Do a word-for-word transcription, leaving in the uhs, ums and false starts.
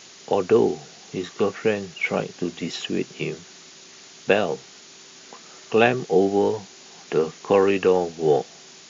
Although his girlfriend tried to dissuade him, Bell climbed over the corridor wall.